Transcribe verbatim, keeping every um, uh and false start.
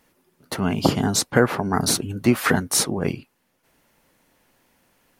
To enhance performance in different ways.